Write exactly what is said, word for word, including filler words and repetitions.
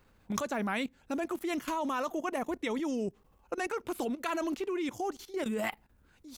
มึงเข้าใจไหมแล้วแม่งก็เฟี้ยงข้าวมาแล้วกูก็แดกก๋วยเตี๋ยวอยู่แล้วแม่งก็ผสมกันนะมึงคิดดูดิโคตรเหี้ยแหละ